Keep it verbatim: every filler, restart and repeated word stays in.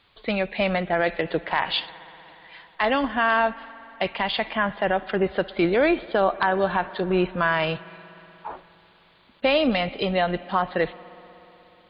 your payment directly to cash. I don't have a cash account set up for this subsidiary, so I will have to leave my payment in the undeposited